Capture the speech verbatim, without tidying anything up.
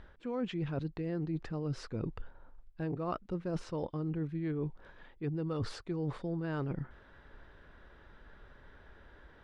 Georgie had a dandy telescope and got the vessel under view in the most skillful manner.